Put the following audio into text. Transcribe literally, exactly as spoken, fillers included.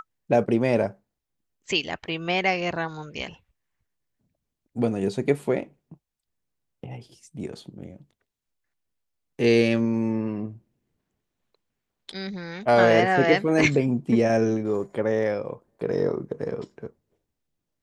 La primera, Sí, la Primera Guerra Mundial. bueno, yo sé que fue, ay, Dios mío. Em, Ujú. a A ver, ver, a sé que ver. fue en el veinte y algo, creo, creo, creo, creo.